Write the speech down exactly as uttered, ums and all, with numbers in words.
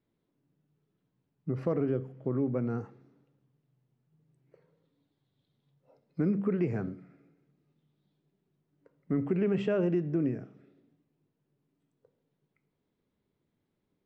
نفرق قلوبنا من كل هم، من كل مشاغل الدنيا،